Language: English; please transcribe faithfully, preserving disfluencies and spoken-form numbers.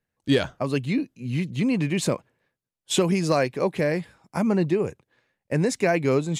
Yeah. I was like, you, you, you need to do something. So he's like, okay, I'm going to do it. And this guy goes and